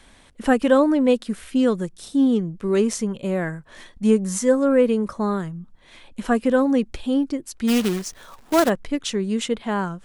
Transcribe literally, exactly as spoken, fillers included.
If I could only make you feel the keen, bracing air, the exhilarating climb, if I could only paint its beauties, what a picture you should have!